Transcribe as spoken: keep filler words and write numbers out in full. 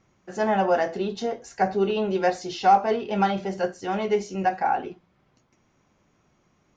L'azione lavoratrice scaturì in diversi scioperi e manifestazioni dei sindacali.